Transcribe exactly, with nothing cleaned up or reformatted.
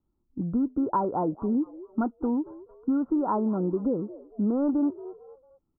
DPIIT ಮತ್ತು ಕ್ಯೂಸಿಐನೊಂದಿಗೆ made in